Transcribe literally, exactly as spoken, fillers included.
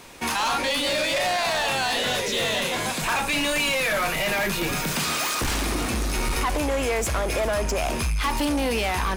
Happy New Year, N R G! Happy New Year on N R G. Happy New Year's on N R J. Happy New Year on